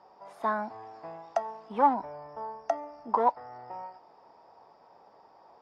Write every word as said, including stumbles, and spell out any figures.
さん、よん、ご。